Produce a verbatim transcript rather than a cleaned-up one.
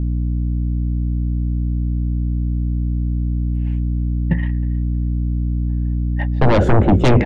身为身体健